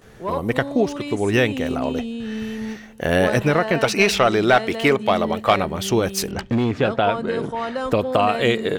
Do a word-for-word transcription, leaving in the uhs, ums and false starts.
mikä kuusikymmentäluvulla Jenkeillä oli. Että ne rakentaisi Israelin läpi kilpailevan kanavan Suezille. Niin, sieltä tota,